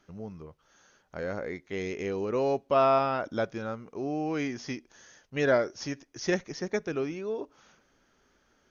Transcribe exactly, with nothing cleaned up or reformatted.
el mundo. Allá, eh, que Europa, Latinoamérica. Uy, sí. Mira, si, si es que, si es que te lo digo,